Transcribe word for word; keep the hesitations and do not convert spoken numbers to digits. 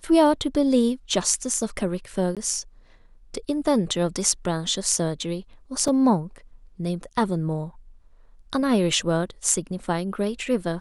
If we are to believe Justus of Carrickfergus, the inventor of this branch of surgery was a monk named Avonmore, an Irish word signifying great river.